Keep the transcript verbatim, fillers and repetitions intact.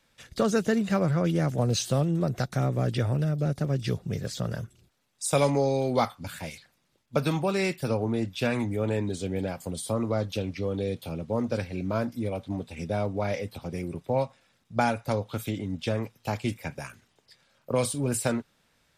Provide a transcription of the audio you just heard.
تازه ترین خبرهای افغانستان، منطقه و جهان به توجه می‌رسانم. سلام و وقت بخیر. به دنبال تداوم جنگ میان نظامیان افغانستان و جنگجویان طالبان در هلمند، ایالات متحده و اتحادیه اروپا بر توقف این جنگ تاکید کردند. راس ویلسون